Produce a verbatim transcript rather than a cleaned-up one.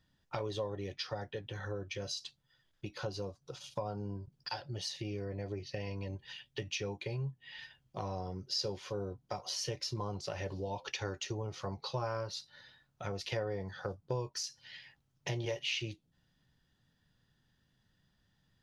I was already attracted to her just because of the fun atmosphere and everything and the joking. Um, so for about six months, I had walked her to and from class. I was carrying her books, and yet she